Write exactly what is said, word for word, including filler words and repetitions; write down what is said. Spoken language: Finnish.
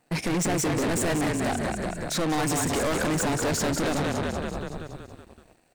Ehkä lisäisin vielä sen, että suomalaisissakin organisaatioissa on todella